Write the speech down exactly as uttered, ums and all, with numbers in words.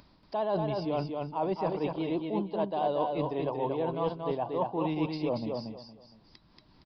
Tal admisión a veces requiere un tratado entre los gobiernos de las dos jurisdicciones.